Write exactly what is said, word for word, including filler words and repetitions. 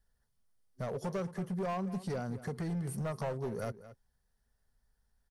Ya o kadar kötü bir andı ki yani köpeğim yüzünden kavga ediyor.